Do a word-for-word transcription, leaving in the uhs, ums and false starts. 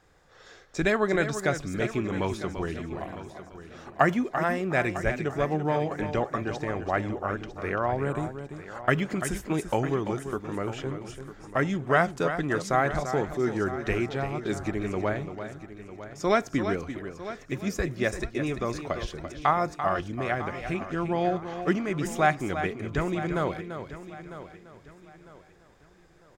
Today we're going to discuss making the most of where you are. Are you eyeing that executive level role and don't understand why you aren't there already? Are you consistently overlooked for promotions? Are you wrapped up in your side hustle and feel your day job is getting in the way? So let's be real here. If you said yes to any of those questions, odds are you may either hate your role or you may be slacking a bit and don't even know it.